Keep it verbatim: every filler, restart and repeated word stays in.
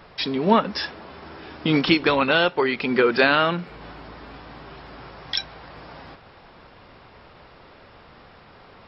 you want. You can keep going up or you can go down.